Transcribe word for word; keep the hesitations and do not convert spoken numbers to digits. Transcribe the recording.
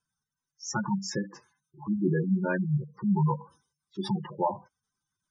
cinquante-sept rue de la Limagne Pombore, soixante-trois,